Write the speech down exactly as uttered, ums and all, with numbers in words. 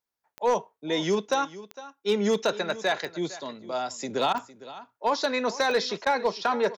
או ליוטה, אם יוטה תנצח את יוסטון בסדרה, או שאני נוסע לשיקגו, שם